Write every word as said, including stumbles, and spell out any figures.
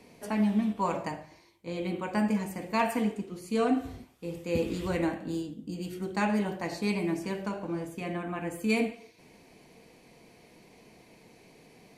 Años no importa, eh, lo importante es acercarse a la institución este, y bueno, y, y disfrutar de los talleres, ¿no es cierto? Como decía Norma recién,